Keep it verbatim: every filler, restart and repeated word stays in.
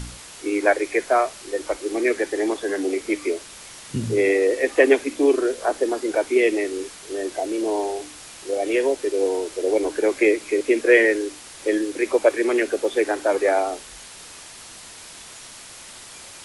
y la riqueza del patrimonio que tenemos en el municipio. Uh-huh. eh, este año Fitur hace más hincapié en el, en el camino veraniego, pero, pero bueno, creo que, que siempre el, el rico patrimonio que posee Cantabria